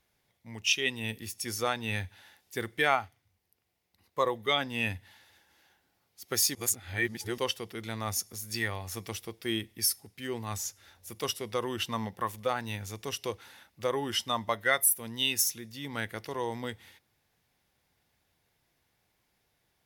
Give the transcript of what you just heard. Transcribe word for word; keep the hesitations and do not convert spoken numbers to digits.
мучения, истязания, терпя поругание. Спасибо за то, что Ты для нас сделал, за то, что Ты искупил нас, за то, что даруешь нам оправдание, за то, что даруешь нам богатство неисследимое, которого мы